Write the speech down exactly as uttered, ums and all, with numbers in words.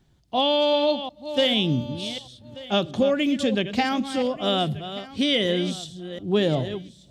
all things according to the counsel of his will.